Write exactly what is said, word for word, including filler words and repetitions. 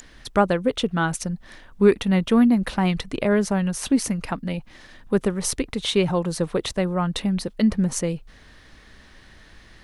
His brother Richard Marston worked an adjoining claim to the Arizona Sluicing Company, with the respected shareholders of which they were on terms of intimacy.